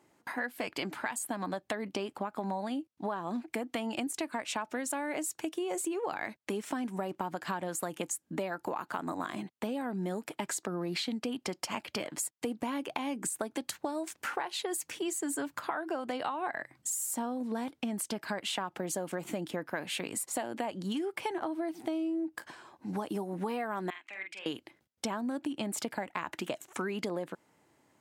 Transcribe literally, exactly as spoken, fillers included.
Perfect. Impress them on the third date guacamole? Well, good thing Instacart shoppers are as picky as you are. They find ripe avocados like it's their guac on the line. They are milk expiration date detectives. They bag eggs like the twelve precious pieces of cargo they are. So let Instacart shoppers overthink your groceries so that you can overthink what you'll wear on that third date. Download the Instacart app to get free delivery.